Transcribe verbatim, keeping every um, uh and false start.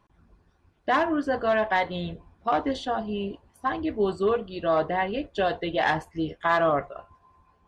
در روزگار قدیم پادشاهی سنگ بزرگی را در یک جادهی اصلی قرار داد.